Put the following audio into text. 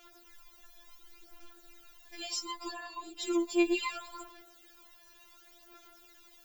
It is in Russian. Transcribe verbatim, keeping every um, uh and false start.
Песня караоке у тебя.